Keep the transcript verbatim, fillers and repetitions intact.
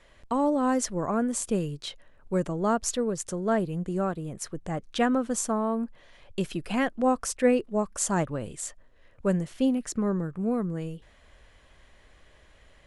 All eyes were on the stage, where the lobster was delighting the audience with that gem of a song, "If you can't walk straight, walk sideways," when the phoenix murmured warmly,